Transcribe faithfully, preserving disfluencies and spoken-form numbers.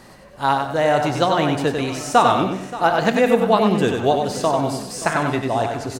Uh, they are designed to be sung. Uh, have you ever wondered what the Psalms sounded like as a